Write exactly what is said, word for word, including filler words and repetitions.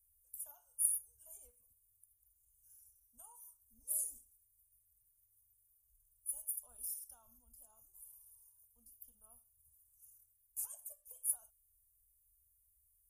ganzen Leben noch nie. Setzt euch, Damen und Herren und Kinder, kalte Pizza